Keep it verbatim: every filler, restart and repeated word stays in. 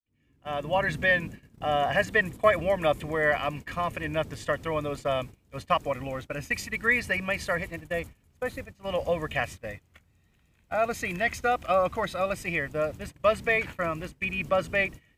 Uh, the water's been uh, has been quite warm enough to where I'm confident enough to start throwing those um, those topwater lures. But at sixty degrees, they might start hitting it today, especially if it's a little overcast today. Uh, let's see. Next up, uh, of course, uh, let's see here. The this buzzbait from this B D Buzzbait.